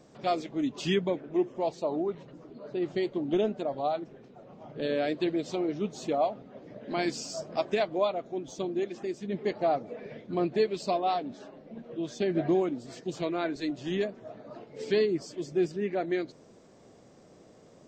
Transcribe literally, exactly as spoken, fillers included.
Casa de Curitiba, o Grupo Pro Saúde, tem feito um grande trabalho. É, a intervenção é judicial, mas até agora a condução deles tem sido impecável. Manteve os salários dos servidores, dos funcionários em dia, fez os desligamentos